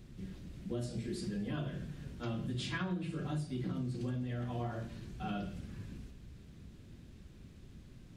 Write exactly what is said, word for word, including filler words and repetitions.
less intrusive than the other. Um, the challenge for us becomes when there are uh,